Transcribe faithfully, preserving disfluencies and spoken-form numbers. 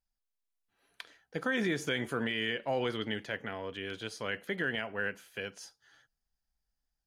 The craziest thing for me, always with new technology, is just like figuring out where it fits.